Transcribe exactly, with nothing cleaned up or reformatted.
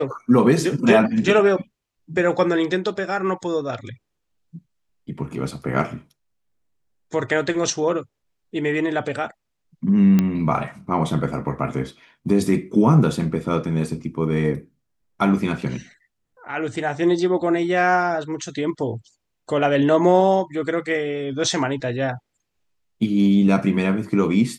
¿Lo ves Yo, yo, yo lo realmente? veo, pero cuando le intento pegar no puedo darle, ¿Y por qué vas a pegarle? porque no tengo su oro y me viene a pegar. Mm, vale, vamos a empezar por partes. ¿Desde cuándo has empezado a tener este tipo de alucinaciones? Alucinaciones llevo con ellas mucho tiempo. Con la del gnomo, yo creo que dos semanitas ya. ¿Y la primera vez que lo viste?